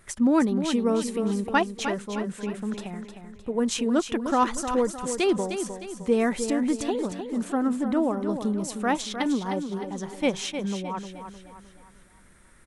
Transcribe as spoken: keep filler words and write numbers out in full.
Next morning, she rose feeling quite cheerful and free from care. But when she looked across towards the stables, there stood the tailor in front of the door, looking as fresh and lively as a fish in the water.